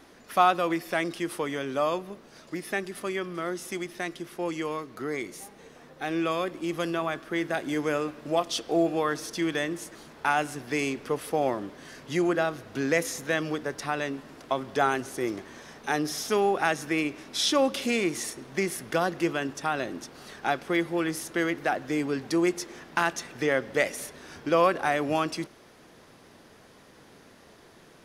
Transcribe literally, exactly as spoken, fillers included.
Father, we thank you for your love. We thank you for your mercy. We thank you for your grace. And Lord, even now I pray that you will watch over our students as they perform. You would have blessed them with the talent of dancing. And so as they showcase this God-given talent, I pray, Holy Spirit, that they will do it at their best. Lord, I want you